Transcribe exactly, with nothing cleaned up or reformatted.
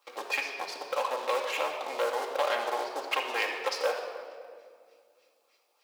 Autismus ist auch in Deutschland und Europa ein großes Problem, das er